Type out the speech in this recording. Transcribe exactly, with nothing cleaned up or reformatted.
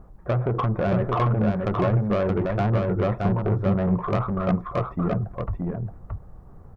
Dafür konnte eine Cockpit eine vergleichsweise kleine Besatzung große Mengen Fracht transportieren.